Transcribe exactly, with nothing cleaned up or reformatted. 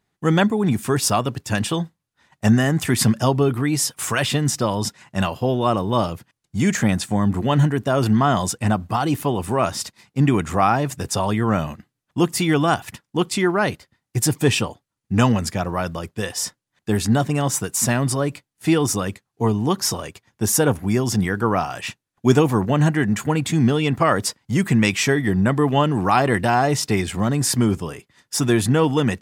Remember when you first saw the potential? And then through some elbow grease, fresh installs, and a whole lot of love, you transformed one hundred thousand miles and a body full of rust into a drive that's all your own. Look to your left. Look to your right. It's official. No one's got a ride like this. There's nothing else that sounds like, feels like, or looks like the set of wheels in your garage. With over one hundred twenty-two million parts, you can make sure your number one ride or die stays running smoothly. So there's no limit